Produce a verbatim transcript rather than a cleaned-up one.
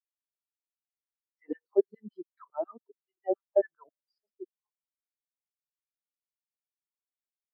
C'est la troisième victoire de Peter Sagan sans cette fois.